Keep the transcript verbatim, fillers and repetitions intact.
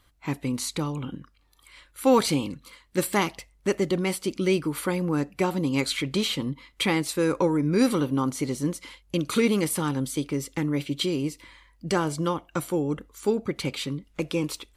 have been stolen. fourteen. The fact that the domestic legal framework governing extradition, transfer or removal of non-citizens, including asylum seekers and refugees, does not afford full protection against